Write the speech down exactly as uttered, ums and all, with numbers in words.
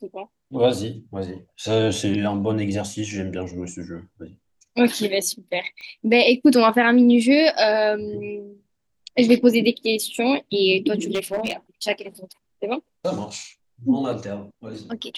ou pas? Vas-y, vas-y. Ça, c'est un bon exercice, j'aime bien jouer ce jeu. Vas-y. Ok, bah super. Ben écoute, on va faire un mini-jeu. Euh, je vais poser des questions et toi tu réponds et après chacun son tour. C'est bon? Ça marche. On alterne, vas-y. Ok.